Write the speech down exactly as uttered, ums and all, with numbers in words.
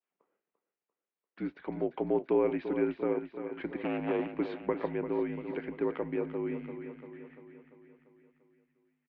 Entonces, como, como toda la historia de esta gente que vivía ahí, pues va cambiando y la gente va cambiando y